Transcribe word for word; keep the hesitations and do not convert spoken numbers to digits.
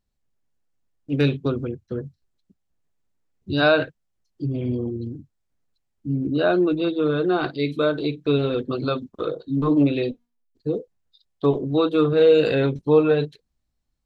बिल्कुल बिल्कुल। यार हम्म, यार मुझे जो है ना, एक बार एक अ, मतलब अ, लोग मिले थे। तो वो जो है अ, बोल रहे थे।